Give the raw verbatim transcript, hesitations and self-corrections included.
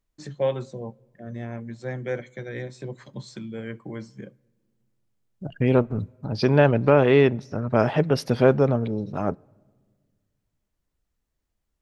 نسي خالص اهو، يعني مش زي امبارح كده، ايه سيبك في نص الكويز يعني. أخيرا عايزين نعمل بقى إيه. أنا بحب أستفاد أنا من القعدة.